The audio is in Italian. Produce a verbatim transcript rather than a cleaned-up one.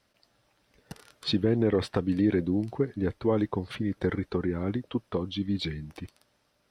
Si vennero a stabilire dunque gli attuali confini territoriali tutt'oggi vigenti.